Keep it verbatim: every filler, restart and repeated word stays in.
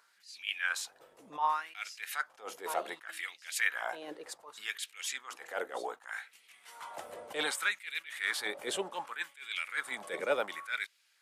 minas, artefactos de fabricación casera y explosivos de carga hueca. El Stryker M G S es un componente de la red integrada militar